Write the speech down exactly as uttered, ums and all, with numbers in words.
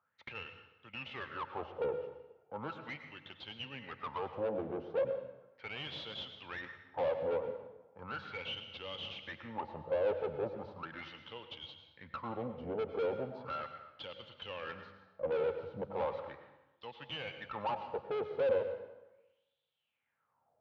Okay, producer here for Scott. On this week, we're continuing with the virtual leader session. Today is session three, part one. In this session, Josh is speaking with some powerful business leaders and coaches, including Gina Goldman-Snap, Tabitha Carnes, and Alexis McCloskey. Don't forget, you can watch the full setup